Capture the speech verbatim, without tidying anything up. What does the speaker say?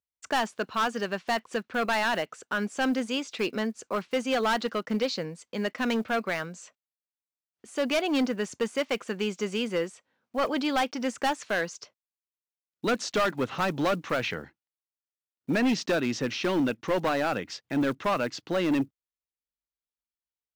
Discuss the positive effects of probiotics on some disease treatments or physiological conditions in the coming programs. So getting into the specifics of these diseases, what would you like to discuss first? Let's start with high blood pressure. Many studies have shown that probiotics and their products play an important